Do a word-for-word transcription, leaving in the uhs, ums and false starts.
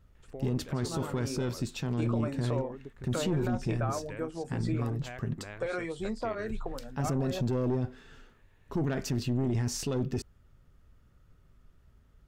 The Enterprise Software Services Channel in the U K, consumer V P Ns, and managed print. As I mentioned earlier, corporate activity really has slowed this